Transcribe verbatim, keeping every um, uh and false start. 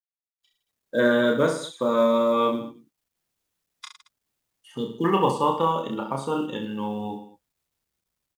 آآ بس ف فبكل بساطة اللي حصل إنه